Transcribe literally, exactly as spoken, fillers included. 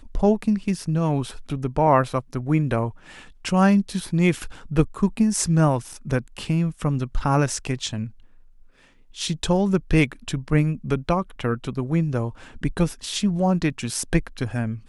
poking his nose through the bars of the window, trying to sniff the cooking smells that came from the palace kitchen. She told the pig to bring the doctor to the window because she wanted to speak to him.